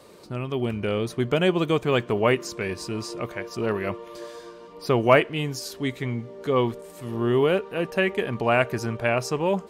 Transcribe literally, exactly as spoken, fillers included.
None of the windows. We've been able to go through like the white spaces. Okay, so there we go. So white means we can go through it, I take it, and black is impassable.